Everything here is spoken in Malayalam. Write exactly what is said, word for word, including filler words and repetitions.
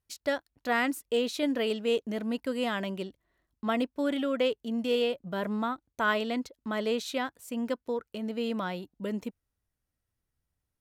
ഷ്ട ട്രാൻസ് ഏഷ്യൻ റെയിൽവേ നിർമ്മിക്കുകയാണെങ്കിൽ മണിപ്പൂരിലൂടെ ഇന്ത്യയെ ബർമ്മ, തായ്‌ലൻഡ്, മലേഷ്യ, സിംഗപ്പൂർ എന്നിവയുമായി ബന്ധിപ്പിക്കും.